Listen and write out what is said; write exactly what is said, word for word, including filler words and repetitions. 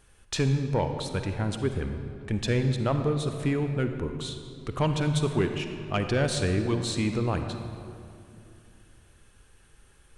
Tin box that he has with him contains numbers of field notebooks, the contents of which, I dare say, will see the light.